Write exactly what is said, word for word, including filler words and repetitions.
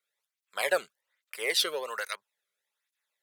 madam, Keshav அவனோட ரப்